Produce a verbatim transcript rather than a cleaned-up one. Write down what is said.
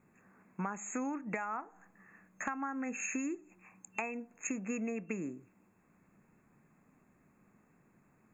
masoor dal, kamameshi, and chigenabe.